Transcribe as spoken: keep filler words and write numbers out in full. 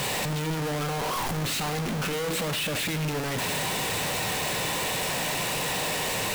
Neil Warnock, who signed Gray for Sheffield United.